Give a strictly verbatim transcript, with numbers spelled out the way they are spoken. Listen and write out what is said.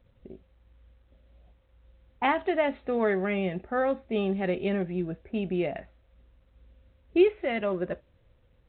After that story ran, Pearlstein had an interview with P B S. He said over the